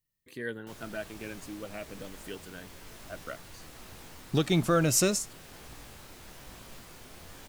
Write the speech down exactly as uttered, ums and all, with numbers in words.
here, and then we'll come back and get into what happened on the field today at practice. Looking for an assist?